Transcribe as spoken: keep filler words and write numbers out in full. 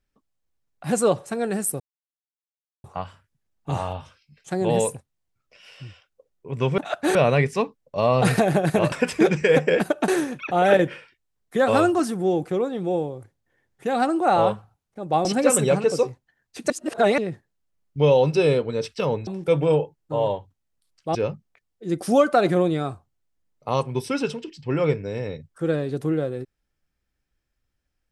했어. 상견례 했어. 아, 어, 아, 상견례 너, 했어. 음. 너 후회 안 하겠어? 아, 아, 근데, 아이, 그냥 하는 어, 거지 뭐. 결혼이 뭐 그냥 하는 어, 거야. 그냥 마음 식장은 생겼으니까 하는 예약했어? 거지. 식장 당연히 뭐야, 언제, 뭐냐, 식장 언제? 그 뭐야, 어, 어, 마- 진짜? 이제 구월 달에 결혼이야. 아, 그럼 너 슬슬 청첩지 돌려야겠네. 그래, 이제 돌려야 돼.